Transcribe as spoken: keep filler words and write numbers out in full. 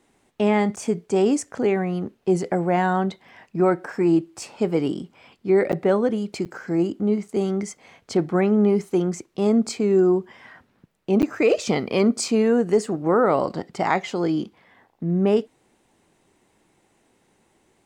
And today's clearing is around your creativity, your ability to create new things, to bring new things into, into creation, into this world, to actually make